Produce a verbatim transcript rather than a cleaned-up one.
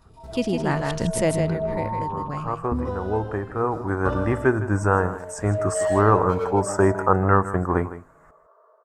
Kitty laughed and said in her pert little way, "Covered in a wallpaper with a livid design, seen to swirl and pulsate unnervingly."